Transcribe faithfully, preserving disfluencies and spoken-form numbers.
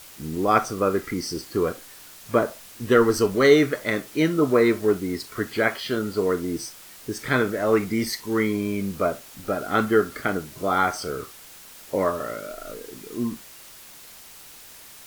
lots of other pieces to it. But there was a wave, and in the wave were these projections or these this kind of L E D screen, but but under kind of glass or or uh,